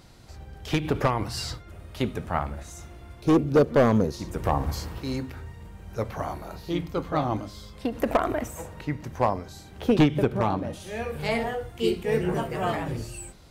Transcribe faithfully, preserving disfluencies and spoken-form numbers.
Keep the promise. Keep the promise. Keep the promise. Keep the promise. Keep the promise. Keep the promise. Keep the promise. Keep the promise. Keep the promise. And keep the promise.